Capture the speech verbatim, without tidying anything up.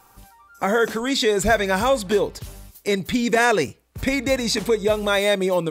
I heard Caresha is having a house built in P Valley. P. Diddy should put Young Miami on the